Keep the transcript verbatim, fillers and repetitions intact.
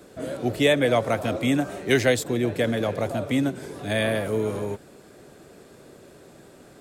O que é melhor para Campina, eu já escolhi o que é melhor para Campina. É, o,